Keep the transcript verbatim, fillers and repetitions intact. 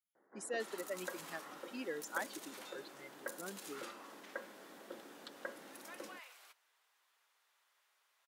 He says that if anything happened to Peters, I should be the first man he'd run to.